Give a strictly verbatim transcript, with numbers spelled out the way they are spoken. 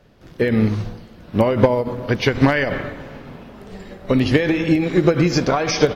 im Neubau Richard Meier. Und ich werde Ihnen über diese drei Stationen